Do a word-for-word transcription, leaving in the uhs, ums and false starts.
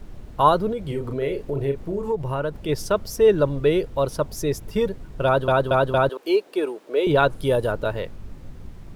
आधुनिक युग में उन्हें पूर्व भारत के सबसे लंबे और सबसे स्थिर राज राज राज राज एक के रूप में याद किया जाता है।